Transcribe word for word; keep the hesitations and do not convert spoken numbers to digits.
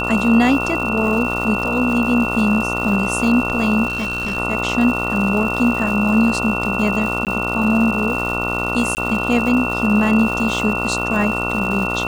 A united world with all living things on the same plane at perfection and working harmoniously together for the common good is the heaven humanity should strive to reach.